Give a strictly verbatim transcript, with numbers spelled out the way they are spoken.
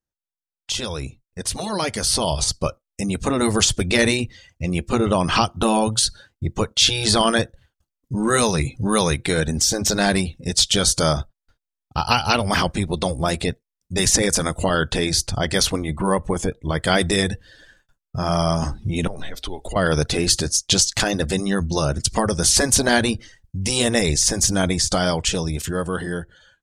chili. It's more like a sauce, but and you put it over spaghetti and you put it on hot dogs. You put cheese on it. Really, really good. In Cincinnati, it's just a, I, I don't know how people don't like it. They say it's an acquired taste. I guess when you grew up with it, like I did, uh, you don't have to acquire the taste. It's just kind of in your blood. It's part of the Cincinnati D N A, Cincinnati style chili. If you're ever here,